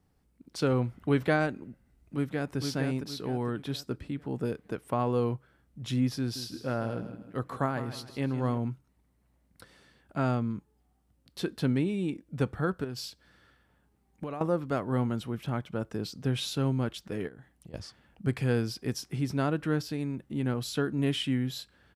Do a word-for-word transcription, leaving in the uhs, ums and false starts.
So we've got we've got the we've saints got the, or got just the people that, that follow Jesus uh, or Christ in Rome. Um, to to me, the purpose, what I love about Romans, we've talked about this, there's so much there. Yes. Because it's he's not addressing, you know, certain issues